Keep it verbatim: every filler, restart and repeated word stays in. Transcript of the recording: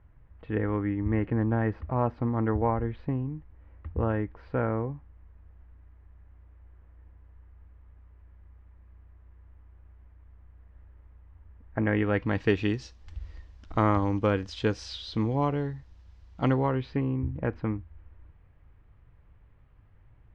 Today we'll be making a nice, awesome underwater scene, like so. I know you like my fishies, um, but it's just some water, underwater scene, add some